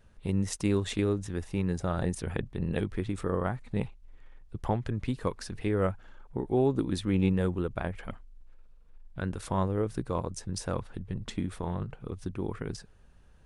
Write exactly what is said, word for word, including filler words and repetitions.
In the steel shields of Athena's eyes there had been no pity for Arachne. The pomp and peacocks of Hera were all that was really noble about her, and the father of the gods himself had been too fond of the daughters